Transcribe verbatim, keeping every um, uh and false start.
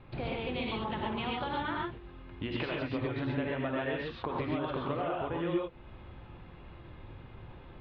que tenemos la comunidad autónoma. Y es que la situación sanitaria en Baleares continúa descontrolada, por ello